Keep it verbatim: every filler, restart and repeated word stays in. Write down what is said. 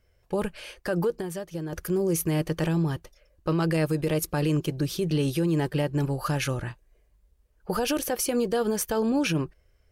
пор, как год назад я наткнулась на этот аромат, помогая выбирать Полинке духи для ее ненаглядного ухажёра. Ухажёр совсем недавно стал мужем,